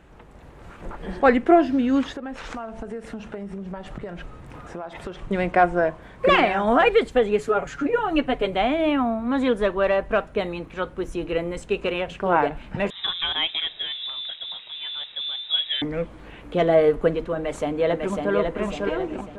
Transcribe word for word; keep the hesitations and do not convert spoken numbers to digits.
Olha, e para os miúdos também se costumava fazer assim, uns pãezinhos mais pequenos? Se lá as pessoas que tinham em casa... Não, às vezes fazia-se o arroz colhonha para candão, mas eles agora praticamente, que já depois se grande, nem sequer querem arroz colhonha. Mas... Que ela, quando eu estou amassando, ela amassando, ela amassando.